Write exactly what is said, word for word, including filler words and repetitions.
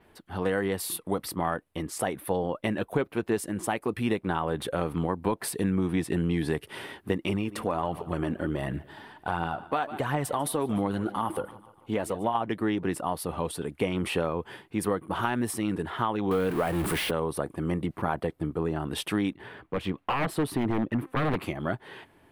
hilarious, whip-smart, insightful, and equipped with this encyclopedic knowledge of more books and movies and music than any twelve women or men. Uh, but Guy is also more than an author. He has a law degree, but he's also hosted a game show. He's worked behind the scenes in Hollywood, writing for shows like The Mindy Project and Billy on the Street. But you've also seen him in front of the camera.